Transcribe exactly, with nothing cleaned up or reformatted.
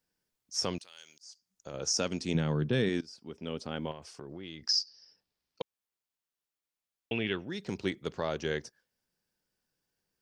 sometimes uh, seventeen hour days with no time off for weeks, only to recomplete the project